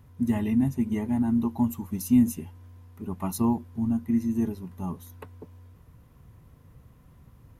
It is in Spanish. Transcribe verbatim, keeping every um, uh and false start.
Yelena seguía ganando con suficiencia, pero pasó una crisis de resultados.